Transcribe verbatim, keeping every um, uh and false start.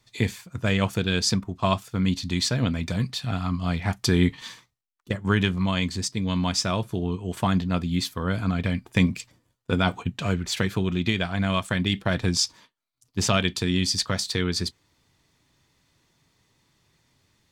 if they offered a simple path for me to do so, and they don't. Um, I have to get rid of my existing one myself, or or find another use for it, and I don't think that that would I would straightforwardly do that. I know our friend ePred has decided to use his Quest two as his